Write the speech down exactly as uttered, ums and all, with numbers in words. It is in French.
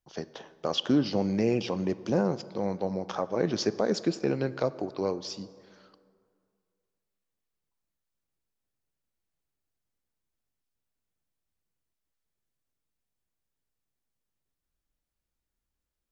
en fait. Parce que j'en ai, j'en ai plein dans, dans mon travail. Je ne sais pas, est-ce que c'est le même cas pour toi aussi?